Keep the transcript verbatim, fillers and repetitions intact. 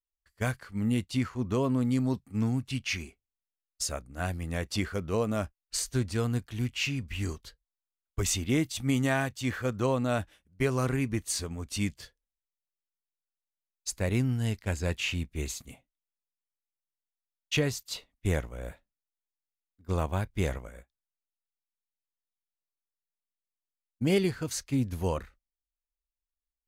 Как мне тиху дону не мутну течи? Со дна меня тихо дона студены ключи бьют. Посереть меня тихо дона белорыбица мутит. Старинные казачьи песни. Часть первая. Глава первая. Мелиховский двор.